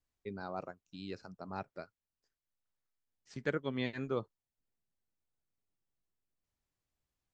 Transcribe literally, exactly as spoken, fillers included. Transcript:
Cartagena, Barranquilla, Santa Marta. Sí te recomiendo.